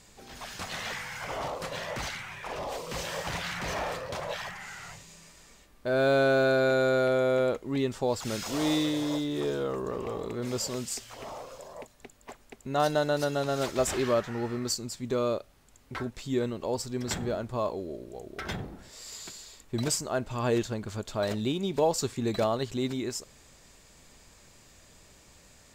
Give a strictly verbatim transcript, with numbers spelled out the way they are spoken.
Äh, Reinforcement. Re wir müssen uns... Nein, nein, nein, nein, nein, nein, lass Eberhard in Ruhe. Wir müssen uns wieder gruppieren und außerdem müssen wir ein paar... Oh, oh, oh. Wir müssen ein paar Heiltränke verteilen. Leni braucht so viele gar nicht. Leni ist...